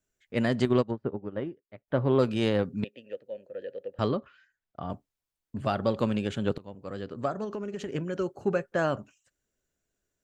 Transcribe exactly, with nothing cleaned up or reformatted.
NIS যেগুলো বলছে ওগুলাই। একটা হলো গিয়ে মিটিং যত কম করা যায় তত ভালো। ভার্বাল কমিউনিকেশন যত কম করা যায়। ভার্বাল কমিউনিকেশন এমনিতেও খুব একটা